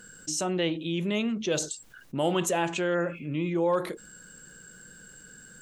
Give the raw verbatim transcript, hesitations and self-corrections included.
Sunday evening, just moments after New York